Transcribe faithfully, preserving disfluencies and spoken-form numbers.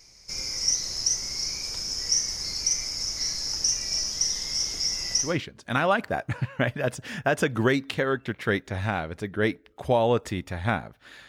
situations. And I like that, right? That's, that's a great character trait to have. It's a great quality to have.